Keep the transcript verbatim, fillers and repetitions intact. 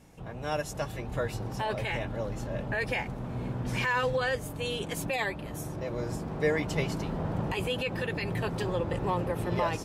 I'm not a stuffing person, so okay. I can't really say. Okay. How was the asparagus? It was very tasty. I think it could have been cooked a little bit longer for yes. my